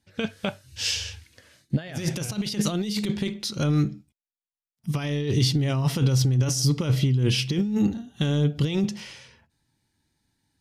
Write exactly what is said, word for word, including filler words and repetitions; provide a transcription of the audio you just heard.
Naja. Das, das habe ich jetzt auch nicht gepickt, ähm, weil ich mir hoffe, dass mir das super viele Stimmen äh, bringt.